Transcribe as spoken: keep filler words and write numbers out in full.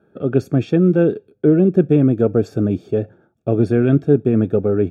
agus mar sin de uaireanta bé me gobar san oíche agus uaireanta bé me gobar